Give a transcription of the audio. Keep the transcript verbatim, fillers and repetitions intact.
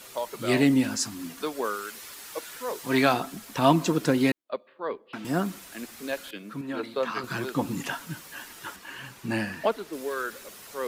예레미야서입니다. 우리가 다음 주부터 예레미야하면 금년이 다 갈 겁니다. 네.